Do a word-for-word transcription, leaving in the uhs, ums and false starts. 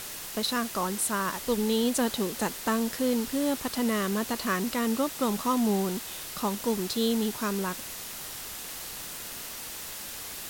ประชากรศาสตร์กลุ่มนี้จะถูกจัดตั้งขึ้นเพื่อพัฒนามาตรฐานการรวบรวมข้อมูลของกลุ่มที่มีความหลาก